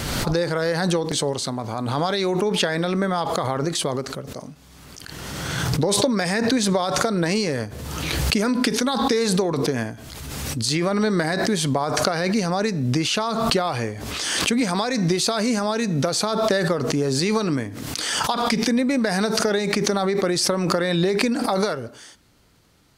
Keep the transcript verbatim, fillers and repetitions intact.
आप देख रहे हैं ज्योतिष और समाधान। हमारे यूट्यूब चैनल में मैं आपका हार्दिक स्वागत करता हूं। दोस्तों, महत्व इस बात का नहीं है कि हम कितना तेज दौड़ते हैं। जीवन में महत्व इस बात का है कि हमारी दिशा क्या है, क्योंकि हमारी दिशा ही हमारी दशा तय करती है। जीवन में आप कितनी भी मेहनत करें, कितना भी परिश्रम करें, लेकिन अगर